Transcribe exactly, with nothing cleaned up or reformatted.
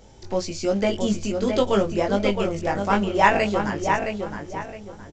Disposición del Instituto Colombiano del Bienestar Familiar Regional.